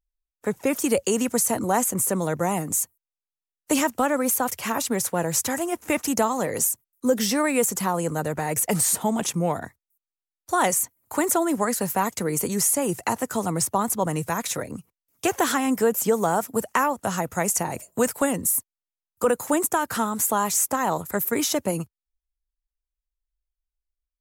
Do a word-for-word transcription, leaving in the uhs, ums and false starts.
for fifty to eighty percent less than similar brands. They have buttery soft cashmere sweaters starting at fifty dollars, luxurious Italian leather bags, and so much more. Plus, Quince only works with factories that use safe, ethical, and responsible manufacturing. Get the high-end goods you'll love without the high price tag with Quince. Go to quince dot com slash style for free shipping